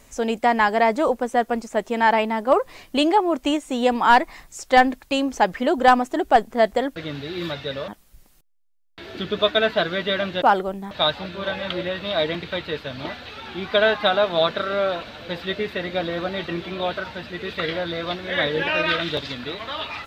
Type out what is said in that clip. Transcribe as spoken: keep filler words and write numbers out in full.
సునీత నాగరాజు, ఉప sarpanch Satyanarayana Goud, Lingamurthy, CMR stunt team సభ్యులు, గ్రామస్తులు తదితరులు చుట్టుపక్కల సర్వే చేయడం పాల్గొన్నారు. కాసింపూర్ అనే విలేజ్ ని ఐడెంటిఫై చేశాము. ఇక్కడ చాలా వాటర్ ఫెసిలిటీస్ సరిగా లేవని, డ్రింకింగ్ వాటర్ ఫెసిలిటీస్ సరిగా లేవని మేము ఐడెంటిఫై చేయడం జరిగింది.